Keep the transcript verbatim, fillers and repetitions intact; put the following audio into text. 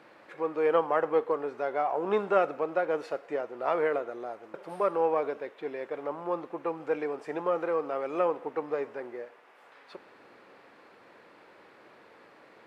ಒಂದು ಏನೋ ಮಾಡಬೇಕು ಅನ್ನಿಸಿದಾಗ ಅವನಿಂದ ಅದು ಬಂದಾಗ ಅದು ಸತ್ಯ, ಅದು ನಾವು ಹೇಳೋದಲ್ಲ. ಅದನ್ನು ತುಂಬ ನೋವಾಗುತ್ತೆ ಆ್ಯಕ್ಚುಲಿ. ಯಾಕಂದರೆ ನಮ್ಮ ಒಂದು ಕುಟುಂಬದಲ್ಲಿ ಒಂದು ಸಿನಿಮಾ ಅಂದರೆ ಒಂದು ನಾವೆಲ್ಲ ಒಂದು ಕುಟುಂಬ ಇದ್ದಂಗೆ.